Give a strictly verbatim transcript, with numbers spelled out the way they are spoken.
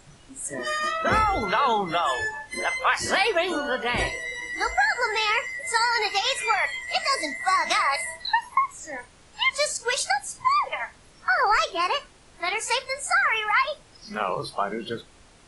sir. No, no, no. For saving the day. No problem, Mayor. It's all in a day's work. It doesn't bug us. Professor, you just squished that spider. Oh, I get it. Better safe than sorry, right? No, spiders just